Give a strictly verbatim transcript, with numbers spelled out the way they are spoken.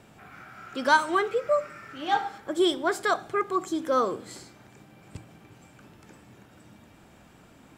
You got one, people? Yep. Okay, what's the purple key goes?